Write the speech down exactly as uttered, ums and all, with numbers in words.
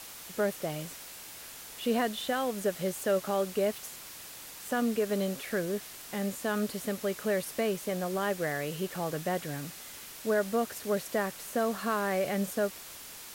birthdays. She had shelves of his so-called gifts, some given in truth, and some to simply clear space in the library he called a bedroom, where books were stacked so high and so